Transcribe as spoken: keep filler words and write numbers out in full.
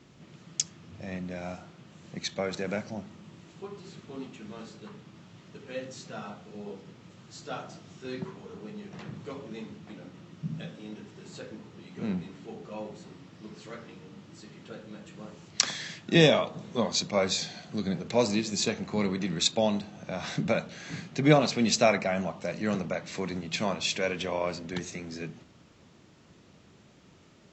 and uh, exposed our backline. What disappointed you most, the, the bad start or the start to the third quarter when you got within, you know, at the end of the second quarter, you got mm. within four goals and looked threatening as if you take the match away? Yeah, well, I suppose looking at the positives, the second quarter we did respond. Uh, but to be honest, when you start a game like that, you're on the back foot and you're trying to strategise and do things that